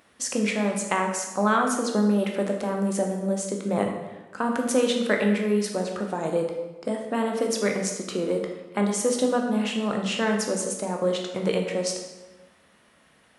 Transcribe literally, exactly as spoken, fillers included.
Risk Insurance Acts, allowances were made for the families of enlisted men, compensation for injuries was provided, death benefits were instituted, and a system of national insurance was established in the interest